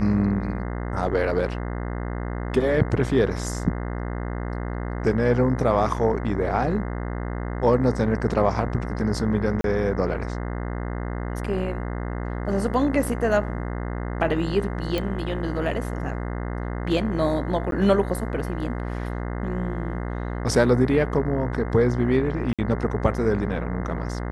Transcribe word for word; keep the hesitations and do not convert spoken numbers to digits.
Mm, a ver, a ver. ¿Qué prefieres? ¿Tener un trabajo ideal o no tener que trabajar porque tienes un millón de dólares? Es que, o sea, supongo que sí te da para vivir bien un millón de dólares, o sea, bien, no, no, no lujoso, pero sí bien. Mm, O sea, lo diría como que puedes vivir y no preocuparte del dinero nunca más.